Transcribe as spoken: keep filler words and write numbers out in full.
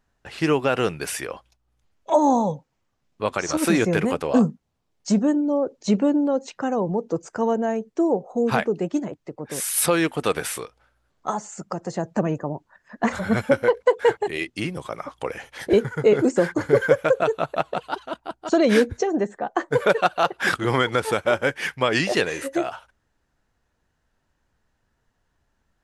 広がるんですよ。おー、わかりまそうす言ってですよね。ることは。うん。自分の、自分の力をもっと使わないと、ホーはい。ルドできないってこと。そういうことです。あ、すっごい私頭いいかも。え、いいのかなこれ。え、え、嘘。それ言っちゃうんですか？ごめんなさい。まあいいじゃないですか。